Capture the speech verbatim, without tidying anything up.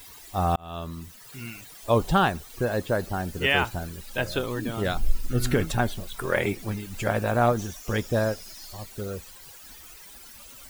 Um, mm. Oh, thyme. I tried thyme for the yeah, first time. It's, that's uh, what we're doing. Yeah, it's mm-hmm. good. Thyme smells great when you dry that out and just break that off the